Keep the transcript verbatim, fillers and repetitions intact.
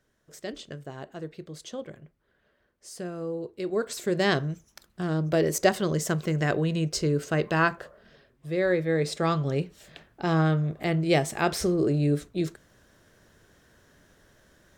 extension of that, other people's children. So it works for them, um, but it's definitely something that we need to fight back very, very strongly. Um, and yes, absolutely, you've you've